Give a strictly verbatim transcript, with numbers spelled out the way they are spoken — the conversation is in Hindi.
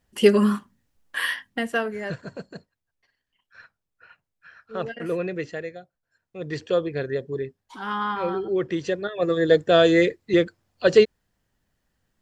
थी वो। ऐसा हो गया था। हाँ, हम बस। लोगों ने बेचारे का डिस्टर्ब भी कर दिया पूरे। हाँ। वो टीचर ना, मतलब मुझे लगता है ये ये अच्छा